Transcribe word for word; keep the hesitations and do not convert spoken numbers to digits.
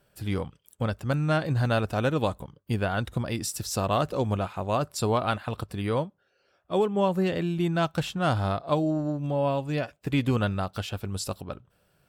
اليوم، ونتمنى إنها نالت على رضاكم. إذا عندكم أي استفسارات أو ملاحظات سواء عن حلقة اليوم أو المواضيع اللي ناقشناها أو مواضيع تريدون نناقشها في المستقبل،